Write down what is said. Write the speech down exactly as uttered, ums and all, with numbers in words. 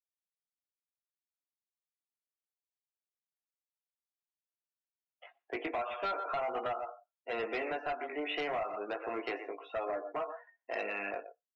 Peki başka Kanada'da e, benim mesela bildiğim şey vardı, lafımı kestim kusura bakma. E,